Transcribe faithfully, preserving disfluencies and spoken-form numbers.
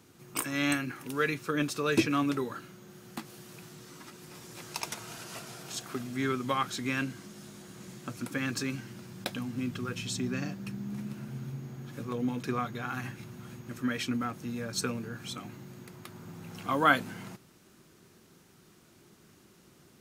and ready for installation on the door. Just a quick view of the box again. Nothing fancy. Don't need to let you see that. It's got a little multi-lock guy. Information about the uh, cylinder. So, all right.